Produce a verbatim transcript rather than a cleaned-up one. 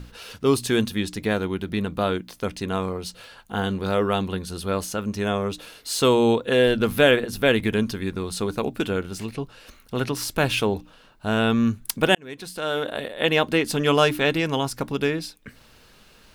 Those two interviews together would have been about thirteen hours, and with our ramblings as well, seventeen hours. So uh, they're very, it's a very good interview though. So we thought we'll put it out as a little, a little special. Um, but anyway, just uh, any updates on your life, Eddie, in the last couple of days?